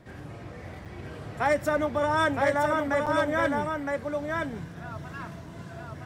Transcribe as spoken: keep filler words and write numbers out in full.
Kahit sa anong paraan, kahit kailangan may kulong yan. Kailangan may kulong yan.